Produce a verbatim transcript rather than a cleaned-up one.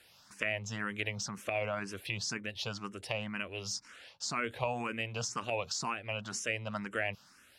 fans here and getting some photos, a few signatures with the team, and it was so cool. And then just the whole excitement of just seeing them in the grand